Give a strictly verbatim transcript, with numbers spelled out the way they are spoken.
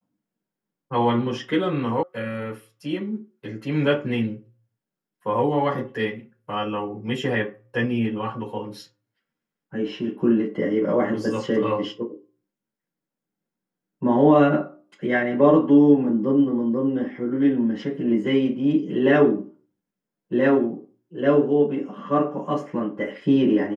هو المشكلة إن هو آه، في تيم التيم ده اتنين، فهو واحد تاني، فلو مشي هيبقى التاني لوحده خالص. هيشيل كل التاني، يبقى واحد بس بالظبط شايل اه. الشغل. ما هو يعني برضو من ضمن من ضمن حلول المشاكل اللي زي دي، لو لو لو هو بيأخركوا أصلا تأخير يعني.